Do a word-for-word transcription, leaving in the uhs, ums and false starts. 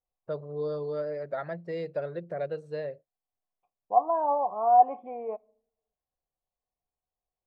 طب وعملت ايه؟ تغلبت على ده ازاي؟ والله هو قالت لي